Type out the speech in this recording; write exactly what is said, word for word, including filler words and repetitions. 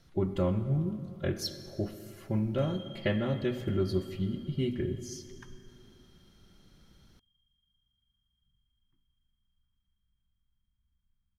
O'Donohue als profunder Kenner der Philosophie Hegels.